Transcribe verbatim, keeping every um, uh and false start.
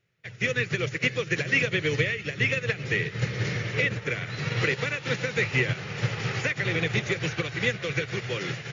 Acciones de los equipos de la Liga B B V A y la Liga Adelante. Entra, prepara tu estrategia. Sácale beneficio a tus conocimientos del fútbol.